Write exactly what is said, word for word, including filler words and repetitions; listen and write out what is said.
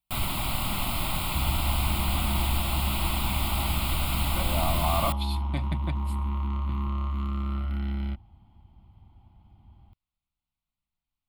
يا ما اعرفش.